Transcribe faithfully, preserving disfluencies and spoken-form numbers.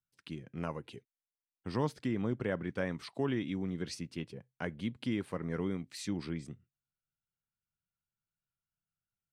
навыки. Жесткие мы приобретаем в школе и университете, а гибкие формируем всю жизнь.